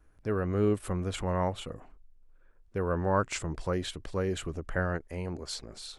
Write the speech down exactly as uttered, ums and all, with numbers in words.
They were moved from this one also. They were marched from place to place with apparent aimlessness.